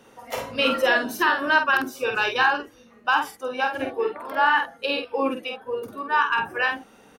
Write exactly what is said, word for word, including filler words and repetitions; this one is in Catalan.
Mitjançant una pensió reial, va estudiar agricultura i horticultura a França.